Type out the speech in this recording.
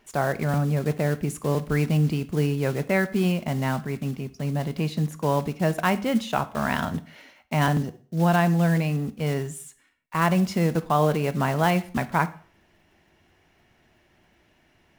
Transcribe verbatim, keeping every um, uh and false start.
start your own yoga therapy school, Breathing Deeply Yoga Therapy, and now Breathing Deeply Meditation School, because I did shop around. And what I'm learning is adding to the quality of my life, my practice,